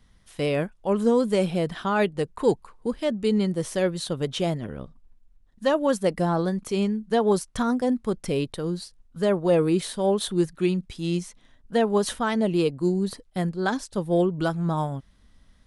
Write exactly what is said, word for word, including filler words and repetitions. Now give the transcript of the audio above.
fare, although they had hired the cook who had been in the service of a general. There was the galantine, there was tongue and potatoes, there were rissoles with green peas, there was finally a goose, and last of all blancmange.